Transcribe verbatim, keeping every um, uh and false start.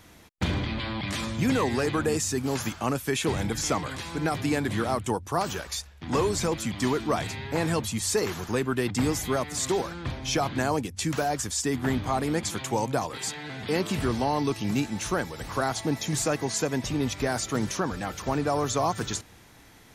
You know Labor Day signals the unofficial end of summer, but not the end of your outdoor projects. Lowe's helps you do it right and helps you save with Labor Day deals throughout the store. Shop now and get two bags of Stay Green potting mix for twelve dollars. And keep your lawn looking neat and trim with a Craftsman two-cycle seventeen inch gas string trimmer, now twenty dollars off at just